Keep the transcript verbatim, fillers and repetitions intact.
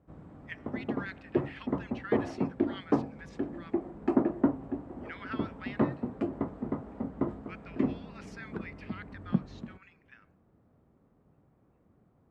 and redirect it and help them try to see the promise in the midst of the problem. You know how it landed? But the whole assembly talked about stoning them.